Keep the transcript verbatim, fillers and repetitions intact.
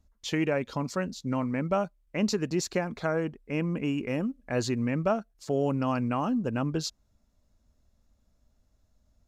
two-day conference, non-member. Enter the discount code M E M, as in member, four nine nine, the numbers.